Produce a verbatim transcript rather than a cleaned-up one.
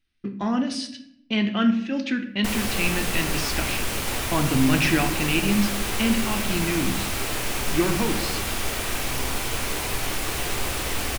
Honest and unfiltered entertainment and discussion on the Montreal Canadiens and hockey news. Your hosts,